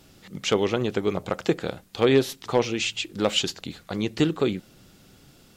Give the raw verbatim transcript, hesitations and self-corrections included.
przełożenie tego na praktykę to jest korzyść dla wszystkich, a nie tylko i